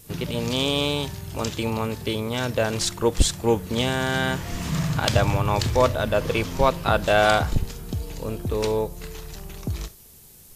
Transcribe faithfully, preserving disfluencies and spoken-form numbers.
Mungkin ini mounting-mountingnya dan skrup-skrupnya, ada monopod, ada tripod, ada untuk